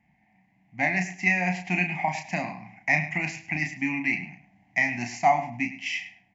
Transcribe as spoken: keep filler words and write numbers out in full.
Balestier Student Hostel, Empress Place Building, and the South Beach.